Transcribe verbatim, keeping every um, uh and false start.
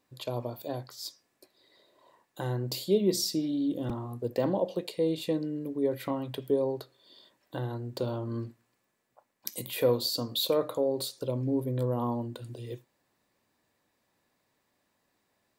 JavaFX. And here you see uh, the demo application we are trying to build, and um, it shows some circles that are moving around, and they